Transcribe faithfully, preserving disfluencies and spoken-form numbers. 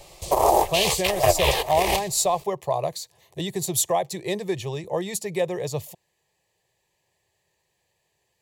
PlanCenter is a set of online software products that you can subscribe to individually or use together as a